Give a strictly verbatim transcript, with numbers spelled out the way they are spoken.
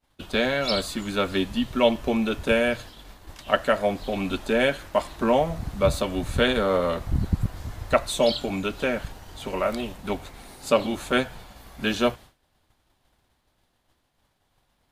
de terre. Si vous avez dix plants de pommes de terre à quarante pommes de terre par plant, ben ça vous fait euh, quatre cents pommes de terre sur l'année. Donc ça vous fait déjà